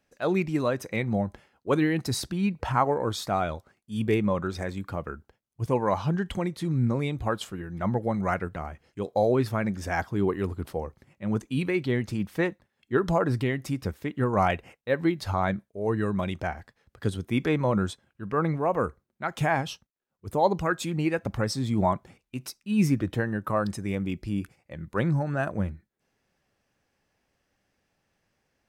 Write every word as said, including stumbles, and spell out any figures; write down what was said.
L E D lights, and more. Whether you're into speed, power, or style, eBay Motors has you covered. With over one hundred twenty-two million parts for your number one ride or die, you'll always find exactly what you're looking for. And with eBay Guaranteed Fit, your part is guaranteed to fit your ride every time or your money back. Because with eBay Motors, you're burning rubber, not cash. With all the parts you need at the prices you want, it's easy to turn your car into the M V P and bring home that win.